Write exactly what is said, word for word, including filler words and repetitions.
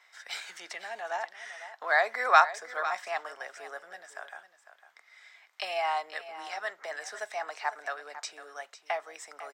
if you do not know that, where I grew up, so where my family lives. We live in Minnesota. And we haven't been, this was a family cabin that we went to like every single